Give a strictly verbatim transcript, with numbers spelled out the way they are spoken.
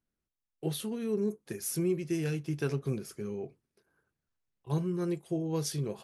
お醤油を塗って炭火で焼いていただくんですけど、あんなに香ばしいのは